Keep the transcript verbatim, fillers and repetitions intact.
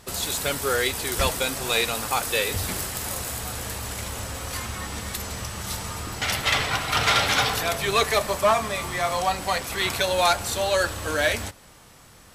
It's just temporary to help ventilate on the hot days. Now if you look up above me, we have a one point three kilowatt solar array.